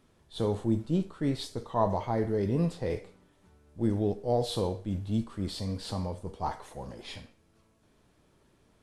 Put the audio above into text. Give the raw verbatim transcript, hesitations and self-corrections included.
So if we decrease the carbohydrate intake, we will also be decreasing some of the plaque formation.